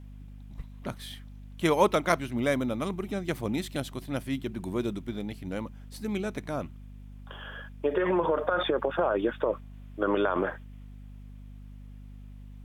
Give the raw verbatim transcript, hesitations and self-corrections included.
Εντάξει. Και όταν κάποιος μιλάει με έναν άλλον, μπορεί και να διαφωνήσει και να σηκωθεί να φύγει και από την κουβέντα του που δεν έχει νόημα. Εσείς δεν μιλάτε καν. Γιατί έχουμε χορτάσει από αυτά, γι' αυτό δεν μιλάμε.